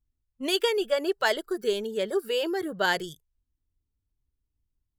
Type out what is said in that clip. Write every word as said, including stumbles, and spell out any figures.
నిగనిగని పలుకుదేనియలు వేమఋ బారి।